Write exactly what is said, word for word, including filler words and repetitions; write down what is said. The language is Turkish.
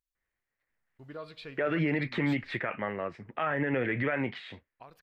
Bu birazcık şey... Ya da yeni bir kimlik çıkartman lazım. Aynen öyle, güvenlik için. Artık